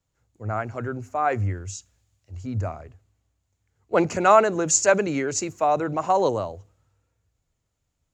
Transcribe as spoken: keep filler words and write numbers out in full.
were nine hundred five years, and he died. When Kenan had lived seventy years, he fathered Mahalalel.